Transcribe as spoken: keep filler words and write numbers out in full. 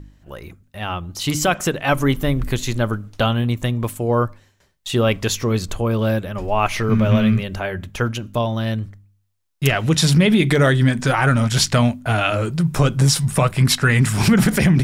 Um, she sucks at everything because she's never done anything before. She like destroys a toilet and a washer mm-hmm. by letting the entire detergent fall in. Yeah, which is maybe a good argument to, I don't know, just don't uh, put this fucking strange woman with amnesia